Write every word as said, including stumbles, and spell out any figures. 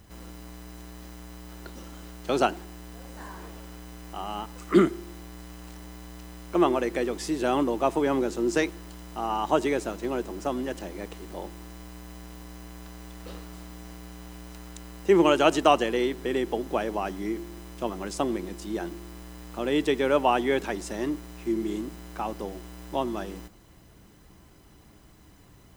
早晨。啊，今日我哋繼續思想路加福音嘅信息。啊，開始嘅時候，請我哋同心一齊嘅祈禱。天父，我哋再一次多謝你，俾你寶貴嘅話語作為我哋生命嘅指引。求你藉著你話語去提醒、勸勉、教導、安慰。